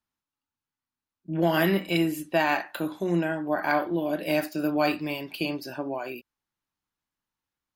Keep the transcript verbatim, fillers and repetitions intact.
One is that kahuna were outlawed after the white man came to Hawaii.